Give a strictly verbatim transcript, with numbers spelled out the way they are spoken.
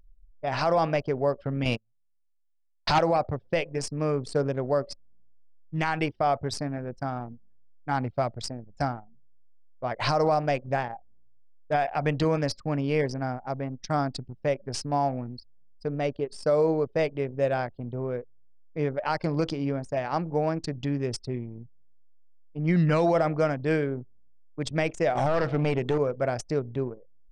Yeah, how do I make it work for me? How do I perfect this move so that it works ninety-five percent of the time? ninety-five percent of the time. Like, how do I make that? that I've been doing this twenty years, and I, I've been trying to perfect the small ones to make it so effective that I can do it. If I can look at you and say, I'm going to do this to you, and you know what I'm going to do, which makes it harder for me to do it, but I still do it.